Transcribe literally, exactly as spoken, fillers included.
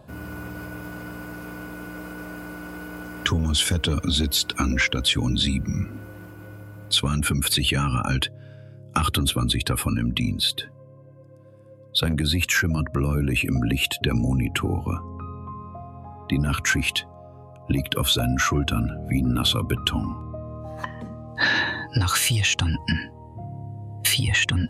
Thomas Vetter sitzt an Station sieben. zweiundfünfzig Jahre alt, achtundzwanzig davon im Dienst. Sein Gesicht schimmert bläulich im Licht der Monitore. Die Nachtschicht liegt auf seinen Schultern wie nasser Beton. Noch vier Stunden. Vier Stunden.